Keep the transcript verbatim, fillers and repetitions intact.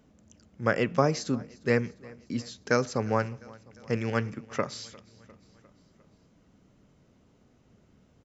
my advice to them is tell someone anyone you trust